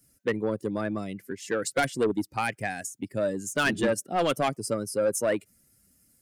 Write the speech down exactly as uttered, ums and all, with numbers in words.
been going through my mind for sure, especially with these podcasts, because it's not mm-hmm. just, oh, I want to talk to so-and-so. It's like,